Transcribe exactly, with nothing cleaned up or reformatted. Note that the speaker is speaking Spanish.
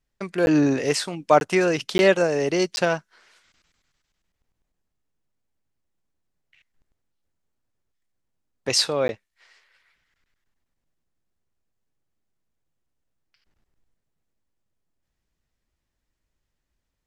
ejemplo, el- es un partido de izquierda, de derecha. P S O E.